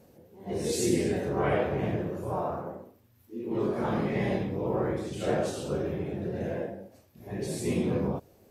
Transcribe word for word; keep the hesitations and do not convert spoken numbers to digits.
and is seated at the right hand of the Father. He will come again in glory to judge the living and the dead, and his kingdom